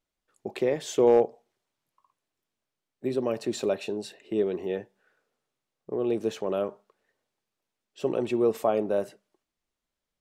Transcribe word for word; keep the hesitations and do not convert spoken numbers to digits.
Okay, so these are my two selections here and here. I'm going to leave this one out. Sometimes you will find that